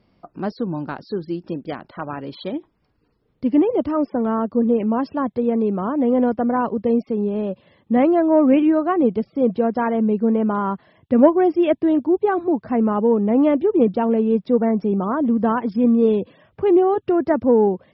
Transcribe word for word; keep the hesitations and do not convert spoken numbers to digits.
မဆုမွန်ကစုစည်းတင်ပြထားပါတယ်ရှင်ဒီကနေ့၂၀၁၅ခုနှစ်မတ်လ၁ရက်နေ့မှာနိုင်ငံတော်သမ္မတဦးသိန်းစိန်ရဲ့နိုင်ငံကိုရေဒီယိုကနေတဆင့်ပြောကြားတဲ့မိန့်ခွန်းထဲမှာဒီမိုကရေစီအသွင်ကူးပြောင်းမှုခိုင်မာဖို့နိုင်ငံပြုပြင်ပြောင်းလဲရေးကြိုးပမ်းချိန်မှာလူသားအရင်းမြစ်ဖွံ့ဖြိုးတိုးတက်ဖို့